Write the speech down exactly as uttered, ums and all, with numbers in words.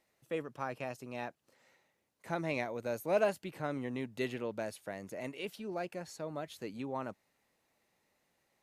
favorite podcasting app. Come hang out with us. Let us become your new digital best friends. And if you like us so much that you want to